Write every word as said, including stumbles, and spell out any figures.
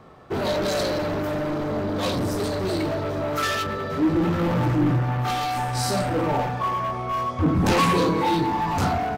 Simplement,